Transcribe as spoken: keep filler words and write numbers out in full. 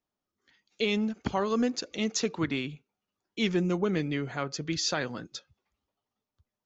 In Parliament antiquity, even the women knew how to be silent.